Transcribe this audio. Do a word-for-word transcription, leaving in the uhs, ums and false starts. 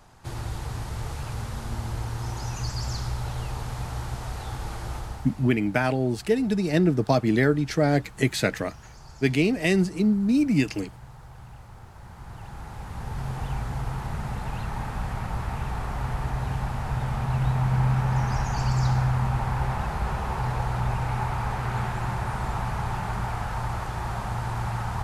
winning battles, getting to the end of the popularity track, et cetera. The game ends immediately.